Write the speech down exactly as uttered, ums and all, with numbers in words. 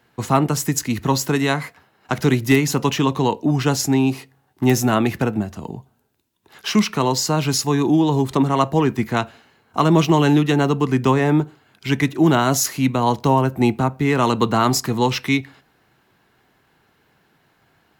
vo fantastických prostrediach a ktorých dej sa točil okolo úžasných, neznámych predmetov. Šuškalo sa, že svoju úlohu v tom hrala politika, ale možno len ľudia nadobudli dojem, že keď u nás chýbal toaletný papier alebo dámske vložky,